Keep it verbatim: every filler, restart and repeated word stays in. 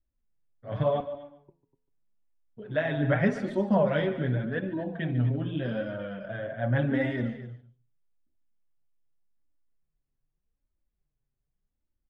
اه لا، اللي بحس صوتها قريب من أديل ممكن نقول آه، آه، آمال ماهر.